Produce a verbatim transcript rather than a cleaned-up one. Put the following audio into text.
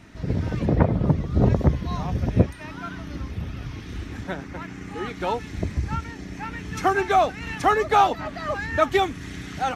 There you go. Turn and go. Turn and go. Now give him.